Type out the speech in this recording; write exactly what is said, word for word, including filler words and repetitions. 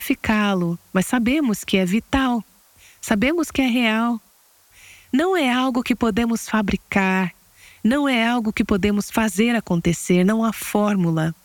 ficá-lo, mas sabemos que é vital, sabemos que é real. Não é algo que podemos fabricar, não é algo que podemos fazer acontecer, não há fórmula.